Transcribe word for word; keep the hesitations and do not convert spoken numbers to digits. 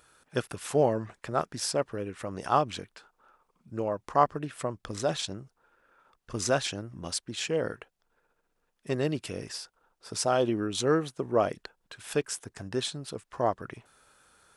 If the form cannot be separated from the object, nor property from possession, possession must be shared. In any case, society reserves the right to fix the conditions of property.